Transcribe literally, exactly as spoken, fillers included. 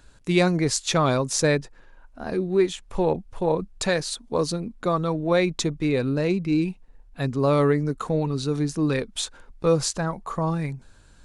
The youngest child said, "I wish poor, poor Tess wasn't gone away to be a lady," and lowering the corners of his lips, burst out crying.